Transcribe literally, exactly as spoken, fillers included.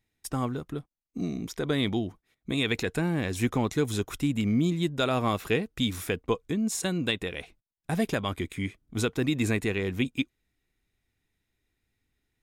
Cette enveloppe-là, hum, c'était bien beau. Mais avec le temps, ce vieux compte-là vous a coûté des milliers de dollars en frais, puis vous ne faites pas une scène d'intérêt. Avec la Banque Q, vous obtenez des intérêts élevés et